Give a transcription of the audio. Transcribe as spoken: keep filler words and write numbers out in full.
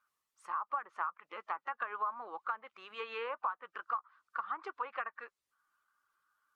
சாப்பாடு சாப்பிட்டுட்டு தட்டை கழுவாம உக்காந்து டிவியையே பாத்துட்டு இருக்கோம். காஞ்சு போய் கிடக்கு.